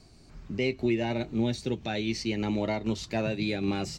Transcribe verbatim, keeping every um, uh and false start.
de cuidar nuestro país y enamorarnos cada día más